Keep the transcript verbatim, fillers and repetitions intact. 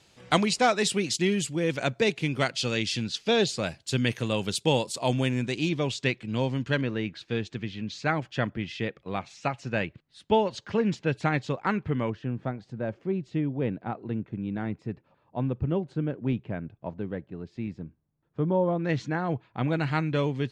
And we start this week's news with a big congratulations, firstly, to Mikolova Sports on winning the EvoStick Northern Premier League's First Division South Championship last Saturday. Sports clinched the title and promotion thanks to their three two win at Lincoln United on the penultimate weekend of the regular season. For more on this now, I'm going to hand over